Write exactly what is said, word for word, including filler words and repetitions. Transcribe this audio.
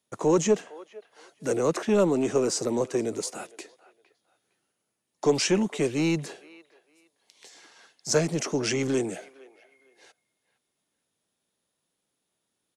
Također, da ne otkrivamo njihove sramote i nedostatke. Komšiluk je vid zajedničkog življenja.